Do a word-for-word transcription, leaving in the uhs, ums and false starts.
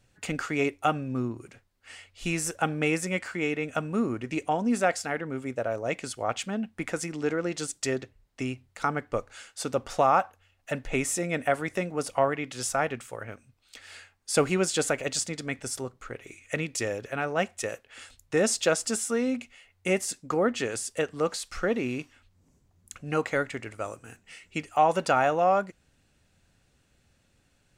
can create a mood. He's amazing at creating a mood. The only Zack Snyder movie that I like is Watchmen because he literally just did the comic book. So the plot and pacing and everything was already decided for him. So he was just like, I just need to make this look pretty. And he did. And I liked it. This Justice League, it's gorgeous. It looks pretty. No character development. He all the dialogue